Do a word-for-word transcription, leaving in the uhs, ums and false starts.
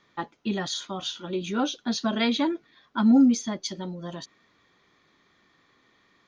i l'esforç religiós es barregen amb un missatge de moderació.